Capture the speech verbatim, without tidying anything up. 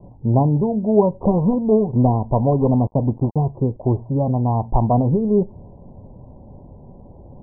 na ndugu wa karibu na pamoja na mashabiki zake kuhusiana na pambano hili